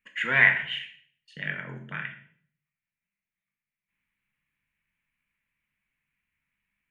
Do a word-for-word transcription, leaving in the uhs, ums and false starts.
Trash, Sarah opined.